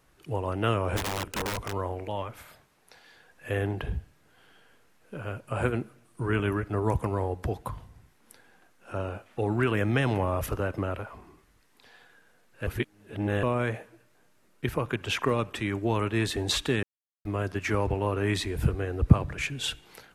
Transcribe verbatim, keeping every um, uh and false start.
well, I know I haven't lived a rock and roll life, and uh, I haven't really written a rock and roll book, uh, or really a memoir for that matter. If, it, now, I, if I could describe to you what it is instead, it made the job a lot easier for me and the publishers.